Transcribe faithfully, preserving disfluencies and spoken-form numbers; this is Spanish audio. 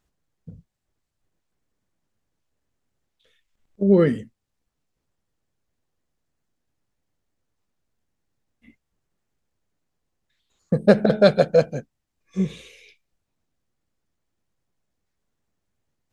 Uy,